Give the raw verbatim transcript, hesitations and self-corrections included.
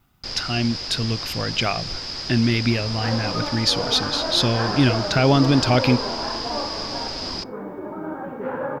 time to look for a job and maybe align that with resources. So, you know, Taiwan's been talking